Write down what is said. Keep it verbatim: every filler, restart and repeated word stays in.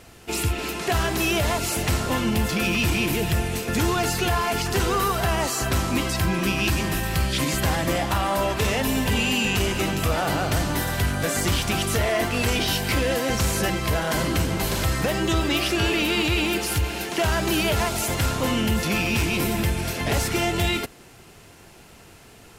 Dann jetzt und hier, tu es gleich, tu es mit mir. Schließ deine Augen irgendwann, dass ich dich zärtlich küssen kann. Wenn du mich liebst, dann jetzt und hier, es genügt.